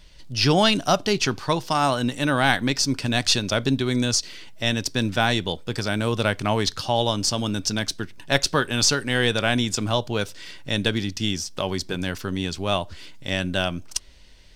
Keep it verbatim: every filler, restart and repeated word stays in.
Join, update your profile, and interact. Make some connections. I've been doing this, and it's been valuable because I know that I can always call on someone that's an expert expert in a certain area that I need some help with, and W D T's always been there for me as well. And um,